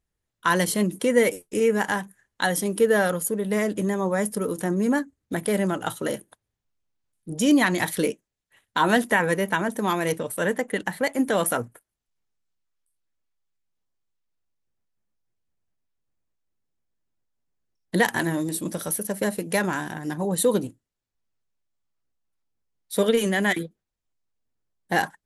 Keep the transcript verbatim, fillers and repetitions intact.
علشان كده ايه بقى؟ علشان كده رسول الله قال انما بعثت لاتمم مكارم الاخلاق. دين يعني اخلاق. عملت عبادات، عملت معاملات وصلتك للاخلاق، انت وصلت. لا انا مش متخصصه فيها في الجامعه، انا هو شغلي. شغلي ان انا